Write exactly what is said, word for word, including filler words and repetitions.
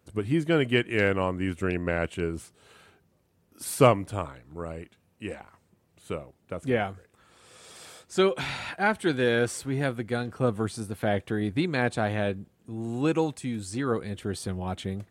But he's going to get in on these dream matches sometime, right? Yeah. So that's yeah. Great. So after this, we have the Gun Club versus the Factory, the match I had little to zero interest in watching.